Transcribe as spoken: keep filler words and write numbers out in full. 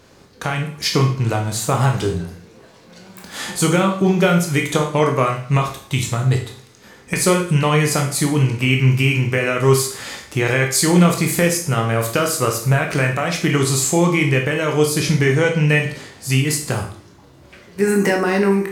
Kein stundenlanges Verhandeln. Sogar Ungarns Viktor Orbán macht diesmal mit. Es soll neue Sanktionen geben gegen Belarus. Die Reaktion auf die Festnahme, auf das, was Merkel ein beispielloses Vorgehen der belarussischen Behörden nennt, sie ist da. Wir sind der Meinung,